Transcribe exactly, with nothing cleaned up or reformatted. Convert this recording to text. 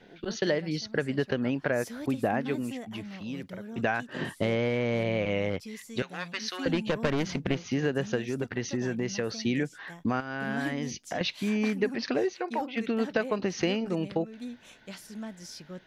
você leve isso pra vida também, pra cuidar de algum tipo de filho, pra cuidar é, de alguma pessoa ali que apareça e precisa dessa ajuda, precisa desse auxílio, mas acho que depois que ela vai um pouco de tudo que tá acontecendo, um pouco